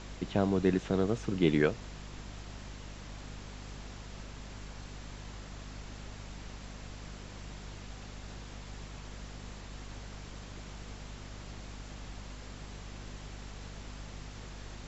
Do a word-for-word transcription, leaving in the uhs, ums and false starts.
Zeka modeli sana nasıl geliyor?